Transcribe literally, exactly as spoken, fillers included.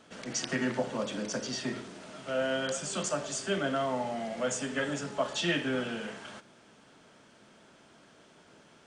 Et que c'était bien pour toi, tu vas être satisfait? euh, C'est sûr, satisfait. Maintenant, on va essayer de gagner cette partie et de...